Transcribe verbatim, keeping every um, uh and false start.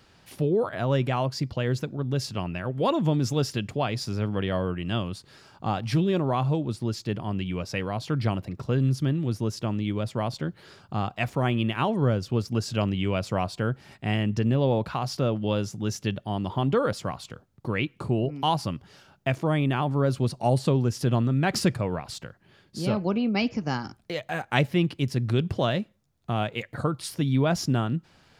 four L A Galaxy players that were listed on there. One of them is listed twice, as everybody already knows. Uh, Julian Araujo was listed on the U S A roster. Jonathan Klinsmann was listed on the U S roster. Uh, Efrain Alvarez was listed on the U S roster. And Danilo Acosta was listed on the Honduras roster. Great, cool, mm. awesome. Efrain Alvarez was also listed on the Mexico roster. So, yeah, what do you make of that? I think it's a good play. Uh, it hurts the U S none.